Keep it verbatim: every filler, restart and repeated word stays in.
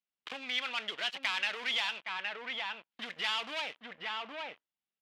พรุ่งนี้มันวันหยุดราชการนะรู้หรือยังการนะรู้หรือยังหยุดยาวด้วยหยุดยาวด้วย